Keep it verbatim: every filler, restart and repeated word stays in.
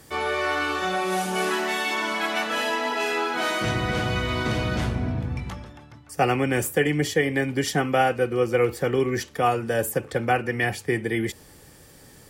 سلامونه ستړي مشئ. نن دوشنبه د دوه زره څلور ویشت کال د سپټمبر د میاشتې درې ویشت